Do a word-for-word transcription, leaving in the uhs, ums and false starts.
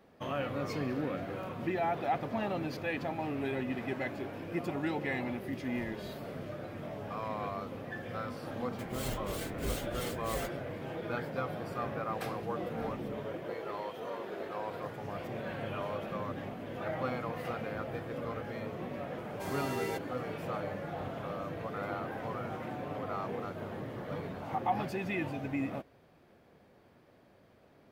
I don't say you would. B I, after, after playing on this stage, how motivated are you to get back to get to the real game in the future years? Uh, that's what you dream of. What you dream of. That's definitely something that I want to work towards. Being an all-star, being an all-star for my team, being an all-star, and playing on Sunday. I think it's going to be really, really, really exciting uh, when I have when I when I, when I do play. How, how much easier is it to be